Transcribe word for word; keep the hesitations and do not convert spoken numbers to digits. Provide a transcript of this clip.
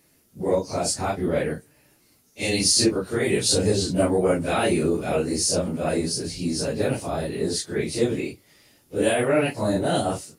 world-class copywriter, and he's super creative. So his number one value out of these seven values that he's identified is creativity. But ironically enough,